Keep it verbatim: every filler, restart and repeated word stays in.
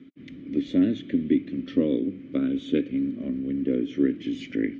The size can be controlled by a setting on Windows Registry.